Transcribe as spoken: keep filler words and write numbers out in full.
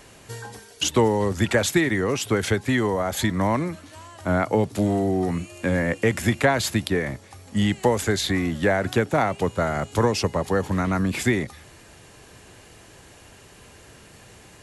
στο δικαστήριο, στο εφετείο Αθηνών, όπου εκδικάστηκε η υπόθεση για αρκετά από τα πρόσωπα που έχουν αναμειχθεί